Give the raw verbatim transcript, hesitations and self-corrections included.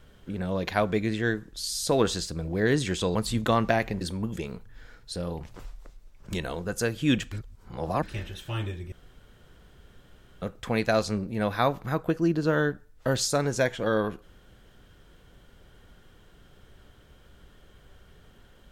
you know, like how big is your solar system and where is your solar once you've gone back and is moving. So, you know, that's a huge a lot. Can't just find it again. twenty thousand, you know, how how quickly does our our sun is actually our